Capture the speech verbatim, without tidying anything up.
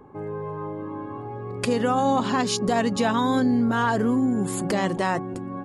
که راهش در جهان معروف گردد.